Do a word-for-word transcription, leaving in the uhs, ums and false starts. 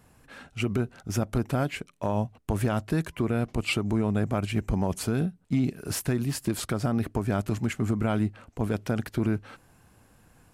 żeby zapytać o powiaty, które potrzebują najbardziej pomocy i z tej listy wskazanych powiatów myśmy wybrali powiat ten, który